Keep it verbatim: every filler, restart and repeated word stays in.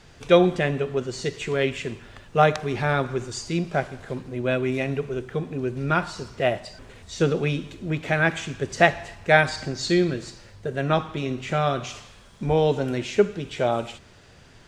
don't end up with a situation like we have with the steam packet company, where we end up with a company with massive debt, so that we, we can actually protect gas consumers, that they're not being charged more than they should be charged.